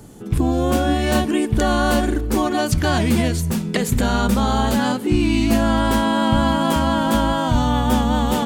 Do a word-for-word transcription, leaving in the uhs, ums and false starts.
Voy a gritar por las calles esta maravilla.